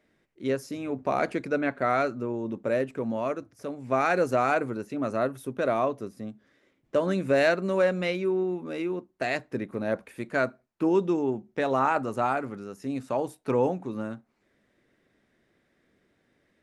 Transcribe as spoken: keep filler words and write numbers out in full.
E assim, o pátio aqui da minha casa, do, do prédio que eu moro, são várias árvores, assim, umas árvores super altas, assim. Então no inverno é meio, meio tétrico, né? Porque fica tudo pelado, as árvores, assim, só os troncos, né?